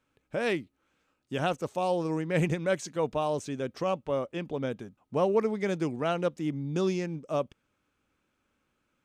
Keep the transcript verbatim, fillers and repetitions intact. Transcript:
Hey, you have to follow the Remain in Mexico policy that Trump uh, implemented. Well, what are we going to do? Round up the million uh,